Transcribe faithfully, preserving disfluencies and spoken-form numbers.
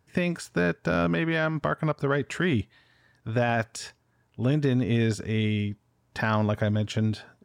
thinks that uh, maybe I'm barking up the right tree, that Linden is a town, like I mentioned,